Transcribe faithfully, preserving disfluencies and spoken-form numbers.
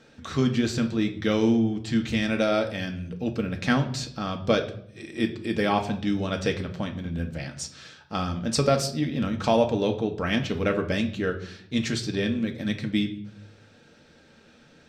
could just simply go to Canada and open an account, uh, but it, it, they often do want to take an appointment in advance. Um, and so that's, you, you know, you call up a local branch of whatever bank you're interested in, and it can be